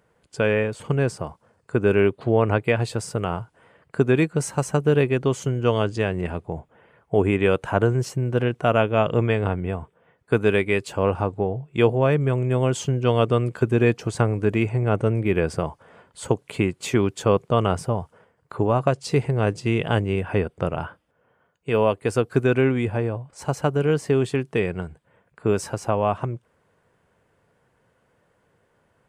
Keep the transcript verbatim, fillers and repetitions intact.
저의 손에서 그들을 구원하게 하셨으나 그들이 그 사사들에게도 순종하지 아니하고 오히려 다른 신들을 따라가 음행하며 그들에게 절하고 여호와의 명령을 순종하던 그들의 조상들이 행하던 길에서 속히 치우쳐 떠나서 그와 같이 행하지 아니하였더라. 여호와께서 그들을 위하여 사사들을 세우실 때에는 그 사사와 함께